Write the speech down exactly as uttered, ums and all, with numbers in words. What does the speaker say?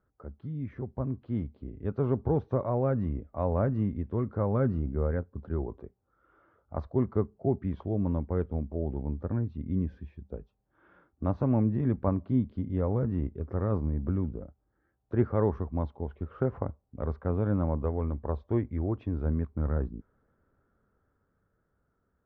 Какие еще панкейки? Это же просто оладьи. Оладьи и только оладьи, говорят патриоты. А сколько копий сломано по этому поводу в интернете и не сосчитать. На самом деле панкейки и оладьи – это разные блюда. Три хороших московских шефа рассказали нам о довольно простой и очень заметной разнице.